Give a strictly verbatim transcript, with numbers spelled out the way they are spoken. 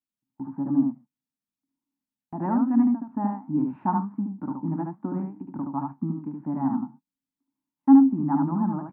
u firmy. Reorganizace je šancí pro investory i pro vlastníky firem. Šancí na mnohem lepší